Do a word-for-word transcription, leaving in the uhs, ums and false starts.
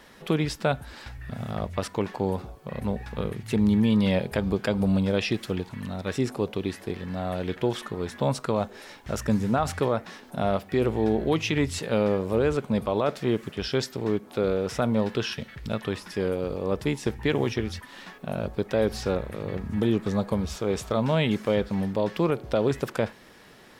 туриста, поскольку, ну, тем не менее, как бы, как бы мы ни рассчитывали там, на российского туриста или на литовского, эстонского, скандинавского, в первую очередь в Рязань и по Латвии путешествуют сами латыши. Да, то есть латвийцы в первую очередь пытаются ближе познакомиться со своей страной, и поэтому Балтур – это та выставка,